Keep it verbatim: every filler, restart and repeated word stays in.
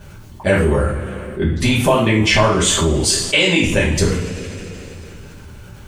everywhere. Defunding charter schools, anything to